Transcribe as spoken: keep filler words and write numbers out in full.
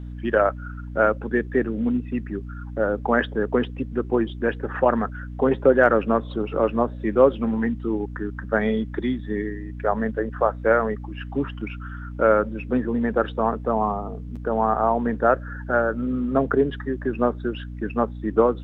vir a, a poder ter o município uh, com, esta, com este tipo de apoios, desta forma, com este olhar aos nossos, aos nossos idosos, no momento que, que vem a crise e que aumenta a inflação e que os custos uh, dos bens alimentares estão, estão, a, estão a aumentar, uh, não queremos que, que, os nossos, que os nossos idosos